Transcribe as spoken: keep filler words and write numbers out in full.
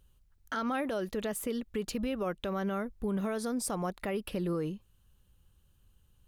আমাৰ দলটোত আছিল পৃথিৱীৰ বৰ্তমানৰ পোন্ধৰজন চমৎকাৰী খেলুৱৈ